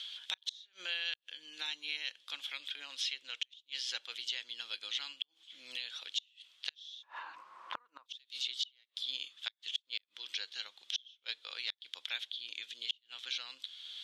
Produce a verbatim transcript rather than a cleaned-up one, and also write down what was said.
Patrzymy na nie, konfrontując jednocześnie z zapowiedziami nowego rządu, choć też trudno przewidzieć, jaki faktycznie budżet roku przyszłego, jakie poprawki wniesie nowy rząd.